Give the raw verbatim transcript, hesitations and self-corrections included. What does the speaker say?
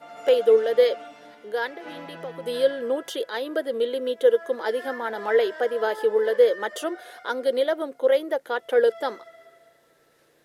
பெய்துள்ளது. காண்டவேண்டி பகுதியில் நூற்றி ஐம்பது மில்லி மீட்டருக்கும் அதிகமான மழை பதிவாகியுள்ளது மற்றும் அங்கு நிலவும் குறைந்த காற்றழுத்தம்